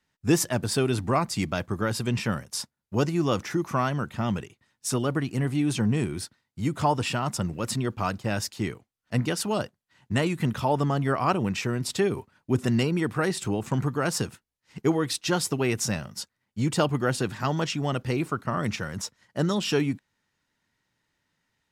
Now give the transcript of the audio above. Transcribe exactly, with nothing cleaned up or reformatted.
This episode is brought to you by Progressive Insurance. Whether you love true crime or comedy, celebrity interviews or news, you call the shots on what's in your podcast queue. And guess what? Now you can call them on your auto insurance too with the Name Your Price tool from Progressive. It works just the way it sounds. You tell Progressive how much you want to pay for car insurance, and they'll show you.